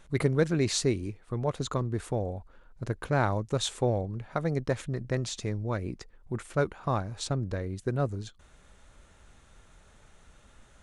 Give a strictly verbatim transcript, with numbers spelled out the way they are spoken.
We can readily see from what has gone before that a cloud thus formed, having a definite density and weight, would float higher some days than others.